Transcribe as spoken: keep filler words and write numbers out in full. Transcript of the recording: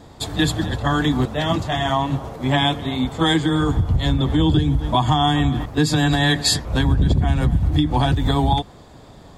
District Attorney with downtown. We had the treasurer in the building behind this annex. They were just kind of, people had to go all